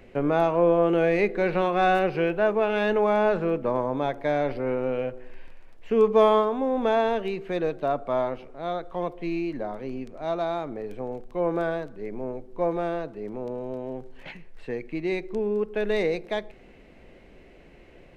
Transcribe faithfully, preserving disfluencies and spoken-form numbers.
Je marronne et que j'enrage d'avoir un oiseau dans ma cage. Souvent mon mari fait le tapage quand il arrive à la maison comme un démon, comme un démon. C'est qu'il écoute les cac